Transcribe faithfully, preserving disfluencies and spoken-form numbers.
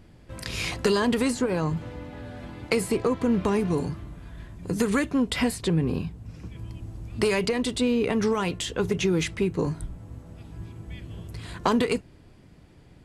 The land of Israel is the open Bible, the written testimony, the identity and right of the Jewish people. Under it